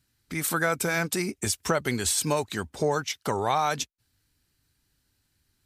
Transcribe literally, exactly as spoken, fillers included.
you forgot to empty is prepping to smoke your porch, garage,